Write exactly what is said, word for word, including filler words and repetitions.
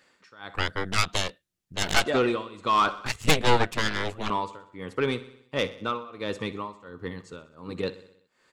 track record. Not that, that that's yeah. really all he's got. I think over Turner's one All-Star appearance. But I mean, hey, not a lot of guys make an All-Star appearance. Uh, only get